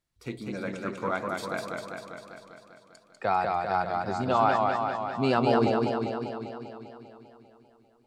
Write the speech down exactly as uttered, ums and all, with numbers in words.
taking that extra proactive step. God, God, God, because you know, I, me, I'm always.